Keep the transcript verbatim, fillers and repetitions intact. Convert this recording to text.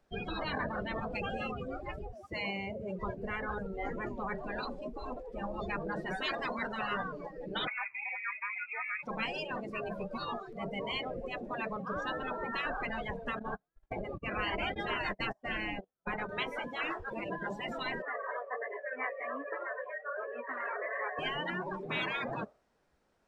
Recordemos que aquí se encontraron restos arqueológicos que hubo que procesar de acuerdo a las normas de nuestro país, lo que significó detener un tiempo la construcción del hospital, pero ya estamos en tierra derecha desde hace varios meses ya. El proceso es piedra para